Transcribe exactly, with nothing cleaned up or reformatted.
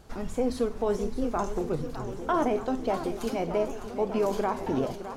în sensul pozitiv al cuvântului. Are tot ceea ce ține de o biografie.